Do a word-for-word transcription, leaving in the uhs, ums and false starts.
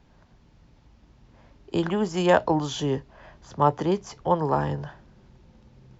иллюзия лжи смотреть онлайн